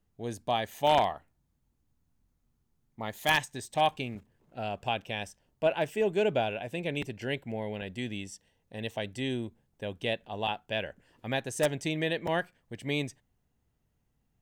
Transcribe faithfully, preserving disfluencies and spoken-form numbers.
was by far my fastest talking uh, podcast, but I feel good about it. I think I need to drink more when I do these, and if I do, they'll get a lot better. I'm at the seventeen minute mark, which means